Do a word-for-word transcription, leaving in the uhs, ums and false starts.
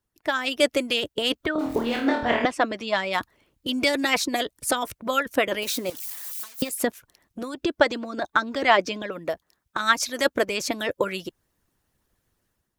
കായികത്തിന്റെ ഏറ്റവും ഉയർന്ന ഭരണസമിതിയായ international softball ഫെഡറേഷനിൽ I S F നൂറ്റി പതിമൂന്ന് അംഗരാജ്യങ്ങളുണ്ട്, ആശ്രിത പ്രദേശങ്ങൾ ഒഴികെ.